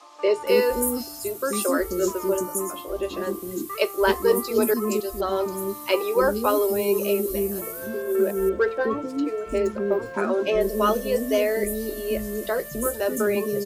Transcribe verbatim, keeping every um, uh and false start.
This is super short. This is one of the special editions. It's less than two hundred pages long, and you are following a man who returns to his hometown, and while he is there, he starts remembering his